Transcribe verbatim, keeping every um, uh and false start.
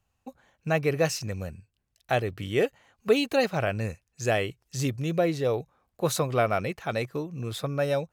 नागिरगासिनोमोन आरो बियो बै ड्राइभारानो जाय जीपनि बायजोआव गसंद्लानानै थानायखौ नुसन्नायाव